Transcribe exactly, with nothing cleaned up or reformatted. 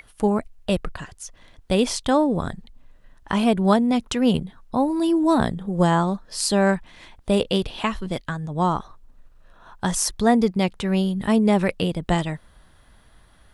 four apricots. They stole one. I had one nectarine, only one. Well, sir, they ate half of it on the wall. A splendid nectarine. I never ate a better.